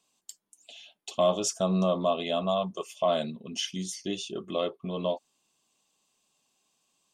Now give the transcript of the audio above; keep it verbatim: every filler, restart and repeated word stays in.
Travis kann Mariana befreien und schließlich bleibt nur noch